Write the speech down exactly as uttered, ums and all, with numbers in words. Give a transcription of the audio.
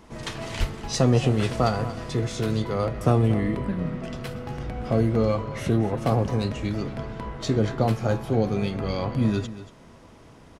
下面是米饭，这个是那个三文鱼，还有一个水果饭后甜点橘子，这个是刚才做的那个玉子。